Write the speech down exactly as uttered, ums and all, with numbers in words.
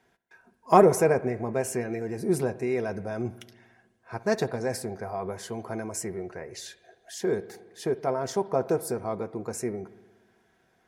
Arról szeretnék ma beszélni, hogy az üzleti életben hát ne csak az eszünkre hallgassunk, hanem a szívünkre is. Sőt, sőt, talán sokkal többször hallgatunk a szívünk.